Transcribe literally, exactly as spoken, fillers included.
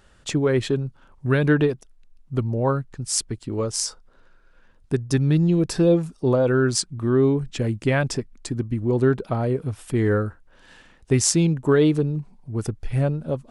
situation rendered it the more conspicuous. The diminutive letters grew gigantic to the bewildered eye of fear. They seemed graven with a pen of